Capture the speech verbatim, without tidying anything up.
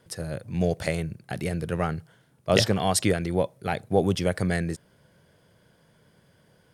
to more pain at the end of the run. But I was yeah. just going to ask you, Andy, what like what would you recommend? Is